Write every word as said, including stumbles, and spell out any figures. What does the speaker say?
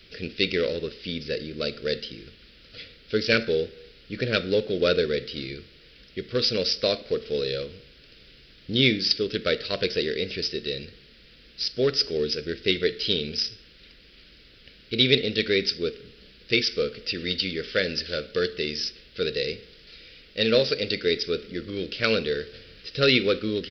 configure all the feeds that you like read to you. For example, you can have local weather read to you, your personal stock portfolio, news filtered by topics that you're interested in, sports scores of your favorite teams. It even integrates with Facebook to read you your friends who have birthdays for the day. And it also integrates with your Google Calendar to tell you what Google